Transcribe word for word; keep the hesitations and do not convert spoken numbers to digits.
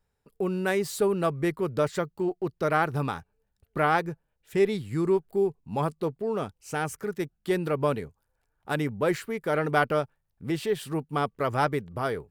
उन्नाइस सौ नब्बेको दशकको उत्तरार्धमा प्राग फेरि युरोपको महत्त्वपूर्ण सांस्कृतिक केन्द्र बन्यो अनि वैश्विकरणबाट विशेष रूपमा प्रभावित भयो।